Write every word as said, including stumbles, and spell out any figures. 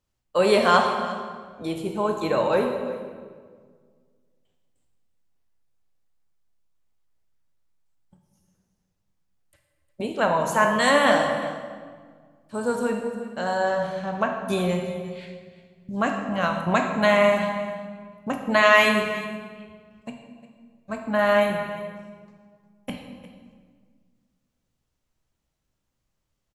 Ủa vậy hả? Vậy thì thôi chị đổi. Biết là màu xanh á. Thôi thôi thôi. Ờ, mắt gì nè? Mắt ngọc, mắt na, mắt nai, mắt, mắt nai.